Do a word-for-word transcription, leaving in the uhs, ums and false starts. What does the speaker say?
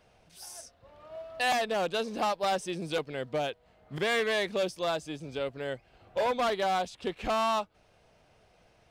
Eh, no, it doesn't top last season's opener, but very, very close to last season's opener. Oh my gosh, Kaká